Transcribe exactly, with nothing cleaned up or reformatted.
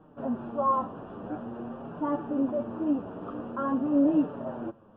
and soft, casting the feet underneath.